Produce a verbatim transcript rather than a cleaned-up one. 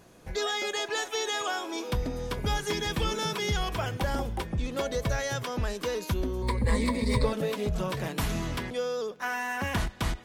The way you they bless me, they want me. Cause you they follow me up and down. You know they tire for my case, so now you be the God where they talk and do. Yo, ah.